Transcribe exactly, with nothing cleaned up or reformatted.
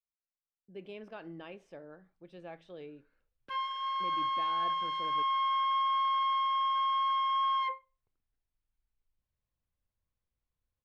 the game's gotten nicer, which is actually maybe bad for sort of the...